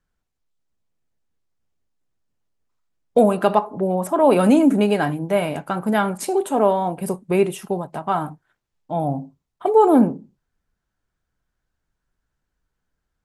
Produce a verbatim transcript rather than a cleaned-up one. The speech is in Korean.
어, 그러니까 막 뭐 서로 연인 분위기는 아닌데 약간 그냥 친구처럼 계속 메일을 주고받다가, 어, 한 번은